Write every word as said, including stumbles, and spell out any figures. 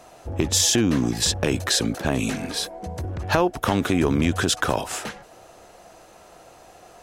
It soothes aches and pains. Help conquer your mucus cough.